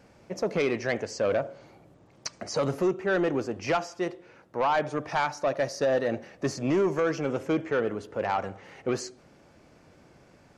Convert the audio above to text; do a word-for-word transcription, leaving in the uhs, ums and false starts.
It's okay to drink a soda. And so the food pyramid was adjusted, bribes were passed, like I said, and this new version of the food pyramid was put out. And it was